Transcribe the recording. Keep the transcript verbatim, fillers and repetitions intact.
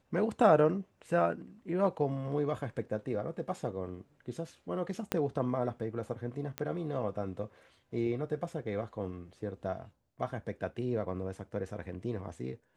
Me gustaron, o sea, iba con muy baja expectativa, ¿no te pasa con, quizás, bueno, quizás te gustan más las películas argentinas, pero a mí no tanto. ¿Y no te pasa que vas con cierta baja expectativa cuando ves actores argentinos así?